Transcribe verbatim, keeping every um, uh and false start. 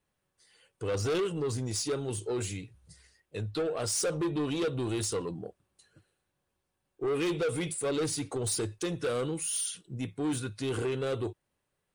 Prazer, nós iniciamos hoje, então, a sabedoria do rei Salomão. O rei David falece com setenta anos, depois de ter reinado